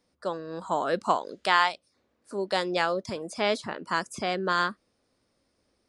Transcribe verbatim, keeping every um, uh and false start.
共海傍街附近有停車場泊車嗎